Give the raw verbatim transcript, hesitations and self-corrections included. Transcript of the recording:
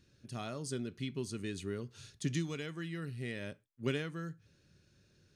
Gentiles and the peoples of Israel to do whatever your hand, whatever